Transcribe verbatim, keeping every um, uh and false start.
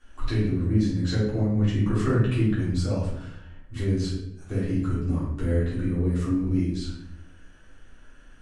particular reason, except one which he preferred to keep to himself, viz., that he could not bear to be away from Louise.